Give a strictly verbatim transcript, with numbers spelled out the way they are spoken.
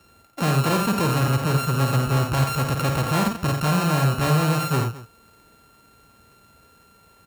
El dret de tots els recursos desenvolupats per aquest acord pertanyen a l'empresa de Sui.